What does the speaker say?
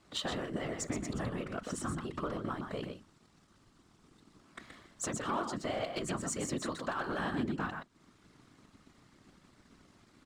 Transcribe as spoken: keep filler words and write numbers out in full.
show that their experience is very real, but for some people it might be. So part of it is obviously, as we talked about, learning about